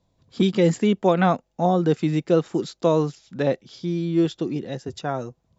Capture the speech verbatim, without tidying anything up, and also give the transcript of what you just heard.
he can still point out all the physical food stalls that he used to eat as a child